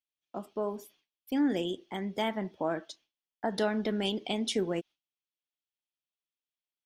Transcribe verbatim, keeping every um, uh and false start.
of both Finlay and Devonport adorn the main entryway.